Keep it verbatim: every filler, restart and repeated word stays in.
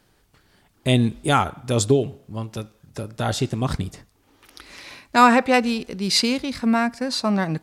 En ja, dat is dom, want dat, dat, daar zit de macht niet. Nou, heb jij die, die serie gemaakt, hè? Sander en de